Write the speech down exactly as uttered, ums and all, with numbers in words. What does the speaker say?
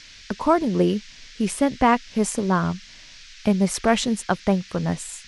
Accordingly, he sent back his salam in expressions of thankfulness.